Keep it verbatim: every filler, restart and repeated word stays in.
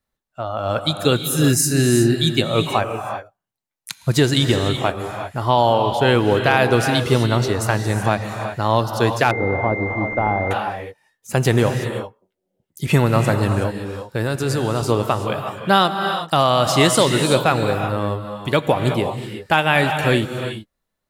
呃，一个字是 一点二块吧，我记得是 一点二块，然后所以我大概都是一篇文章写三千块，然后所以价格的话就是在三千六，一篇文章三千六，对，那这是我那时候的范围。那呃，写手的这个范围呢比较广一点，大概可以